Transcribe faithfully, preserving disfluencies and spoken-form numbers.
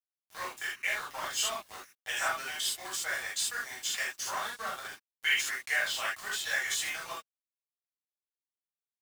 Wrote the enterprise software and how the new sports fan experience can drive revenue. Featuring guests like Chris D'Agostino